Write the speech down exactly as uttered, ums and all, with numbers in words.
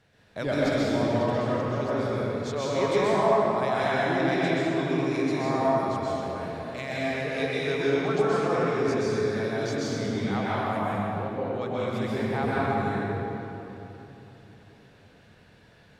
At yeah, least as long as so it's hard. I, I really just believe it's hard. And the worst part of it is that as this is outlining what do you think happened here?